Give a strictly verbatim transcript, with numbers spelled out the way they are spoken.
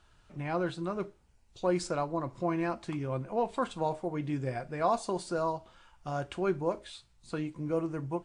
Now there's another place that I want to point out to you. On, well, first of all, before we do that, they also sell uh, toy books. So you can go to their book